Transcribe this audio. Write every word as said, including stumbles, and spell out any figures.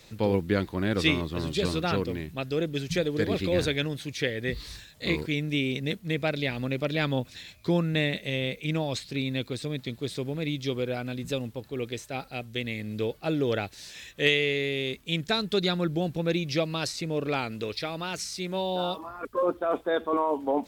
un po' bianco-nero. Sì, sono, sono, è successo sono tanto, ma dovrebbe succedere pure qualcosa che non succede, e oh. quindi ne, ne parliamo, ne parliamo con eh, i nostri in questo momento, in questo pomeriggio, per analizzare un po' quello che sta avvenendo. Allora, eh, intanto diamo il buon pomeriggio a Massimo Orlando. Ciao Massimo. Ciao Marco, ciao Stefano, buon